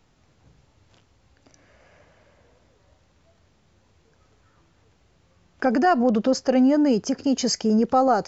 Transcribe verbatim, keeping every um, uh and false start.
Когда будут устранены технические неполадки